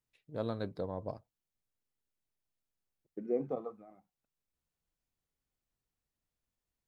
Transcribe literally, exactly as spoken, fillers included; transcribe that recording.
يلا نبدأ مع بعض. تبدأ انت ولا ابدأ انا؟